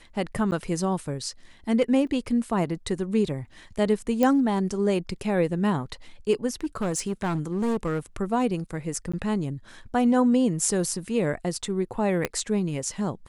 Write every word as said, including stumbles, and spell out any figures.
had come of his offers, and it may be confided to the reader that if the young man delayed to carry them out, it was because he found the labour of providing for his companion by no means so severe as to require extraneous help.